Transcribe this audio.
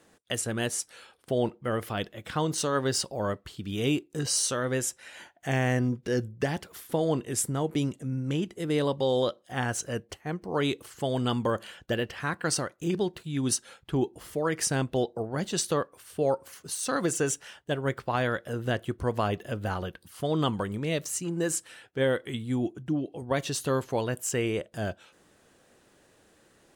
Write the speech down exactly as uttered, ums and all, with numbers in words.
S M S, Phone Verified Account Service, or a P V A service. And uh, that phone is now being made available as a temporary phone number that attackers are able to use to, for example, register for f- services that require that you provide a valid phone number. And you may have seen this where you do register for, let's say, a